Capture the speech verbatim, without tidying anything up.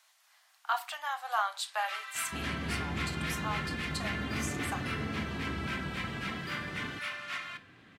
After an avalanche buried the skiing resort, it was hard to determine its exact